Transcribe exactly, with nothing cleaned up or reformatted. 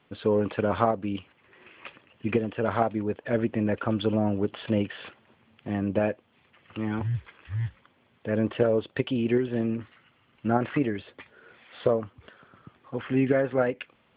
So into the hobby, you get into the hobby with everything that comes along with snakes, and that, you know, that entails picky eaters and non-feeders. So hopefully you guys like.